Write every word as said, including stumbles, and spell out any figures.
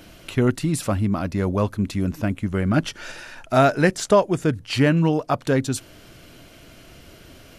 Securities. Fahim Adia, welcome to you and thank you very much. Uh, let's start with a general update as